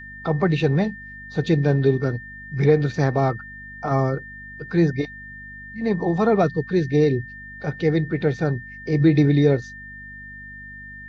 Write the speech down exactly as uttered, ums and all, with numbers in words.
competition में सचिन तेंदुलकर, वीरेंद्र सहवाग और Chris Gayle, नहीं नहीं ओवरऑल बात को Chris Gayle, Kevin Pietersen, AB de Villiers,